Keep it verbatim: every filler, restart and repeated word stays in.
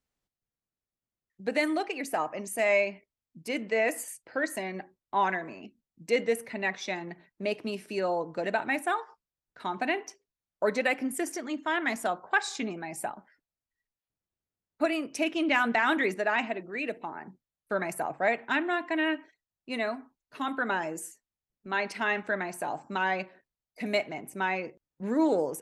But then look at yourself and say, did this person honor me? Did this connection make me feel good about myself, confident? Or did I consistently find myself questioning myself, putting, taking down boundaries that I had agreed upon for myself, right? I'm not gonna, you know, compromise my time for myself, my commitments, my rules.